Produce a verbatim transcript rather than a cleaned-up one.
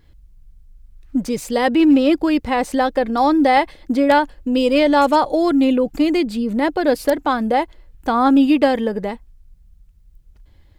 जिसलै बी में कोई फैसला करना होंदा ऐ जेह्ड़ा मेरे अलावा होरनें लोकें दे जीवनै पर असर पांदा ऐ तां मिगी डर लगदा ऐ।